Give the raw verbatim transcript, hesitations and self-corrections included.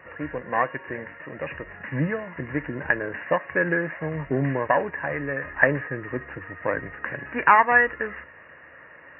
Vertrieb und Marketing zu unterstützen. Wir entwickeln eine Softwarelösung, um Bauteile einzeln rückverfolgen zu können. Die Arbeit ist